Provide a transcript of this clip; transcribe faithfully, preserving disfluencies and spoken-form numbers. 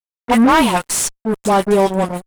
"In my house," replied the old woman.